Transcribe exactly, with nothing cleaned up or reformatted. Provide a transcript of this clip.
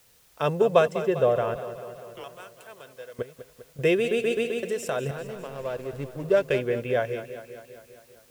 अंबुबाची जे दौरान कामाख्या मंदिर में देवी जे सालियाने माहवारीअ जी पूॼा कई वेंदी आहे।